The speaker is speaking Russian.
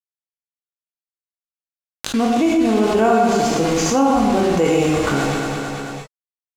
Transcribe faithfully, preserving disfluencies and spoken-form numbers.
Смотреть мелодраму со Станиславом Бондаренко.